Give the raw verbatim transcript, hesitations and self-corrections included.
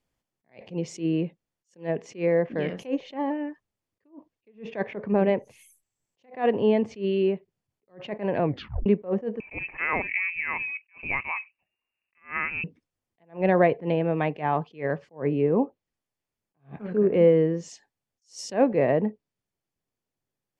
All right, can you see some notes here for yes. Keisha? Cool. Here's your structural component. Check out an E N T or check out an O M. Do both of the. And I'm going to write the name of my gal here for you, uh, okay. who is so good